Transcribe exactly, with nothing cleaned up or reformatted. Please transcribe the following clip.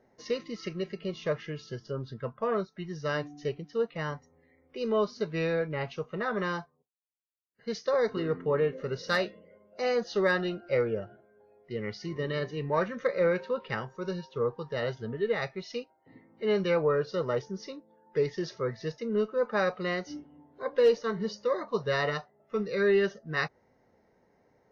Safety significant structures, systems, and components be designed to take into account the most severe natural phenomena historically reported for the site and surrounding area. The N R C then adds a margin for error to account for the historical data's limited accuracy, and in their words, the licensing basis for existing nuclear power plants are based on historical data from the area's max